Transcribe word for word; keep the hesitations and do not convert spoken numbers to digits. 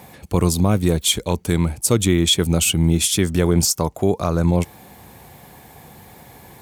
porozmawiać o tym, co dzieje się w naszym mieście, w Białymstoku, ale może